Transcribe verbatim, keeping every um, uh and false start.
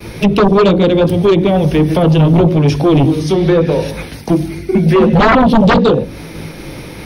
picătură care v-ați făcut reclamă pe pagina grupului școlii. Sunt Beto. Cu... Dar nu sunt Beto.